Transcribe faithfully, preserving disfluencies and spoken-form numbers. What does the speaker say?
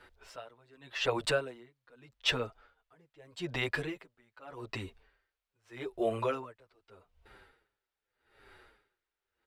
सार्वजनिक शौचालये गलिच्छ आणि त्यांची देखरेख बेकार होती, जे ओंगळ वाटत होतं.